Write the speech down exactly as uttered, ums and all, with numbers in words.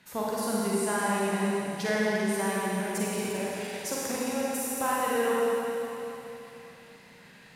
focus on design and journal design in particular. So can you expand a little